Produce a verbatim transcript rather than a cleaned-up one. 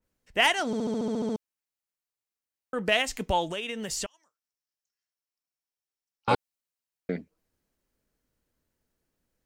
That eliminated basketball late in the summer.